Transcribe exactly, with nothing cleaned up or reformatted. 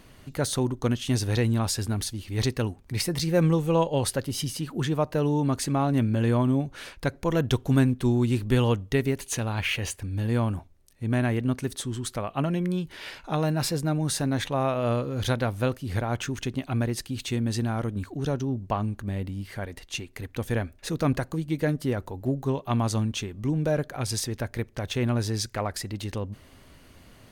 Soudu konečně zveřejnila seznam svých věřitelů. Když se dříve mluvilo o statisících uživatelů, maximálně milionu, tak podle dokumentů jich bylo devět celá šest milionu. Jména jednotlivců zůstala anonymní, ale na seznamu se našla uh, řada velkých hráčů, včetně amerických či mezinárodních úřadů, bank, médií, charit či kryptofirem. Jsou tam takoví giganti jako Google, Amazon či Bloomberg a ze světa krypta Chainalysis, Galaxy Digital,